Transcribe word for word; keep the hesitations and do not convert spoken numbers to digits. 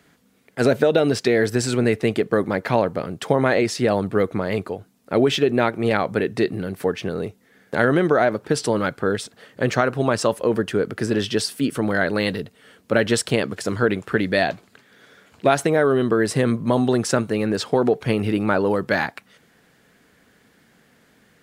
As I fell down the stairs, this is when they think it broke my collarbone, tore my A C L, and broke my ankle. I wish it had knocked me out, but it didn't, unfortunately. I remember I have a pistol in my purse and try to pull myself over to it because it is just feet from where I landed, but I just can't because I'm hurting pretty bad. Last thing I remember is him mumbling something and this horrible pain hitting my lower back.